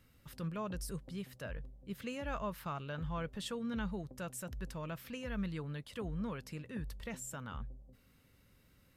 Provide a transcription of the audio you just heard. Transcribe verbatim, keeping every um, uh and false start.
Aftonbladets uppgifter. I flera av fallen har personerna hotats att betala flera miljoner kronor till utpressarna.